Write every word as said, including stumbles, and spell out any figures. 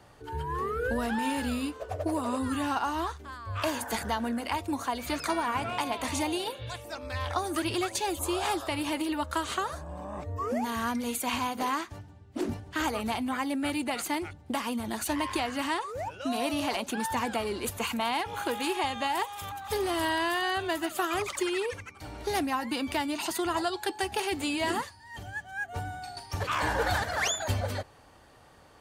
وميري، واو رائع! استخدام المرآة مخالف للقواعد، ألا تخجلين؟ انظري إلى تشيلسي، هل تري هذه الوقاحة؟ نعم، ليس هذا. علينا أن نعلم ميري درساً. دعينا نغسل مكياجها. ميري، هل أنت مستعدة للاستحمام؟ خذي هذا. لا، ماذا فعلتِ؟ لم يعد بإمكاني الحصول على القطة كهدية.